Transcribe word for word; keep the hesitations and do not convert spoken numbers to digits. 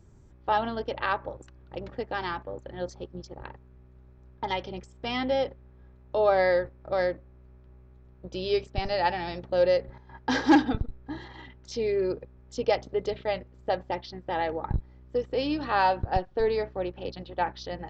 If I want to look at apples, I can click on apples and it'll take me to that. And I can expand it or or de-expand it, I don't know, implode it to to get to the different subsections that I want. So say you have a thirty or forty page introduction